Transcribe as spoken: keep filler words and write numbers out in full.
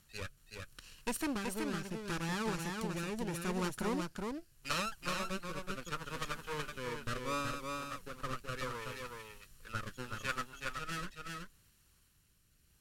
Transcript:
¿Este embargo afectará o las actividades del Estado Macron? No, no, no, no, no, pensamos solamente se embargó una cuenta bancaria de la República Nacional